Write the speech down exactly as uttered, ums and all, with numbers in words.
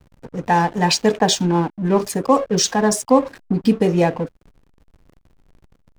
eta lastertasuna lortzeko euskarazko Wikipediako